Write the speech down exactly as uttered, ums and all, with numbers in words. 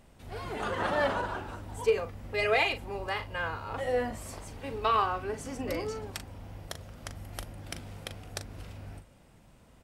Uh, still, we're away from all that now. Yes. It's pretty marvellous, isn't it? Mm.